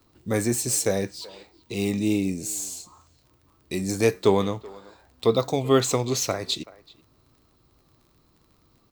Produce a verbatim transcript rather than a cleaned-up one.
Mas esses sets, eles, eles detonam toda a conversão do site.